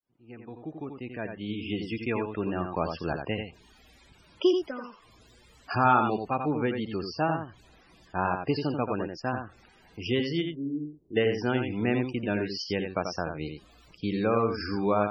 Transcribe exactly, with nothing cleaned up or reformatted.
Il y a beaucoup de côtés qu'a dit Jésus qui est retourné encore sur la terre. Qui donc? Ah, mon papa pouvait dire tout ça. Ah, personne ne peut connaître ça. Jésus dit, les anges même qui dans le ciel pas savaient, qui leur joie